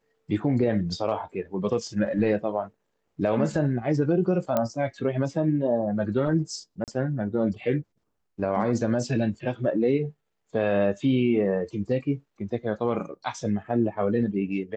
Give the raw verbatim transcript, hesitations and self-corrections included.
بيكون جامد بصراحه كده، والبطاطس المقليه طبعا. لو مم. مثلا عايزه برجر فانا انصحك تروحي مثلا آه، ماكدونالدز، مثلا ماكدونالدز حلو. لو مم. عايزه مثلا فراخ مقليه ففي آه، كنتاكي. كنتاكي يعتبر احسن محل حوالينا بيجي